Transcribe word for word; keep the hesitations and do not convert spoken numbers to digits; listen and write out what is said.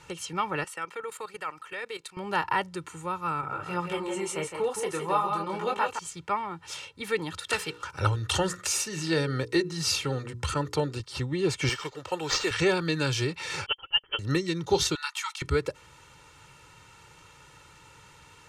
Effectivement, voilà, c'est un peu l'euphorie dans le club et tout le monde a hâte de pouvoir euh, réorganiser cette, cette course et de voir de nombreux participants y venir, tout à fait. Alors, une trente-sixième édition du Printemps des Kiwis, est-ce que j'ai cru comprendre aussi réaménagée? Mais il y a une course nature qui peut être